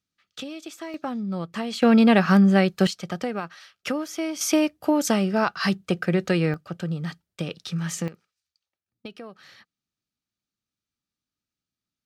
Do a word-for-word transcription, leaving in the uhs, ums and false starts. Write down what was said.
刑事裁判の対象になる犯罪として、例えば強制性交罪が入ってくるということになっていきます。で、今日